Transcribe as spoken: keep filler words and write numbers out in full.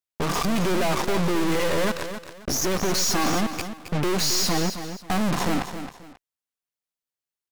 rue de la Robéyère, zéro cinq, deux cents, Embrun.